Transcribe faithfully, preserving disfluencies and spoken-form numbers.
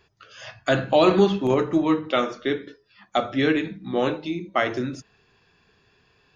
An almost word-to-word transcript appeared in Monty Python's